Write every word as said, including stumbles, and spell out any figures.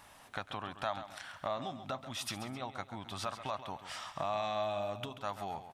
который там, ну, допустим, имел какую-то зарплату до того,